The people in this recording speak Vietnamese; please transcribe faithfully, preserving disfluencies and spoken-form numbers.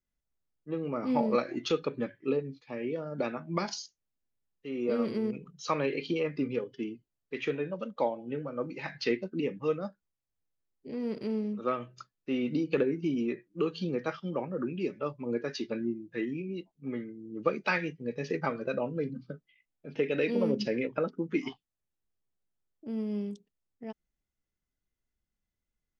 nhưng mà họ Ừ. lại chưa cập nhật lên cái ờ, Đà Nẵng Bus. Thì Ừ. ờm, Ừ. sau này khi em tìm hiểu thì cái chuyến đấy nó vẫn còn, nhưng mà nó bị hạn chế các cái điểm hơn á. Ừ. Ừ. Vâng, thì đi cái đấy thì đôi khi người ta không đón ở đúng điểm đâu, mà người ta chỉ cần nhìn thấy mình vẫy tay thì người ta sẽ vào người ta đón mình. Em thấy cái đấy cũng là một Ừ. trải nghiệm khá là thú vị. Ừ.